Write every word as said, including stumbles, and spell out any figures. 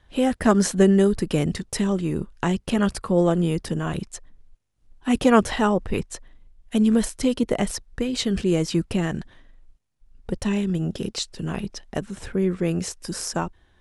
Here comes the note again to tell you I cannot call on you tonight. I cannot help it, and you must take it as patiently as you can. But I am engaged tonight at the Three Rings to sup,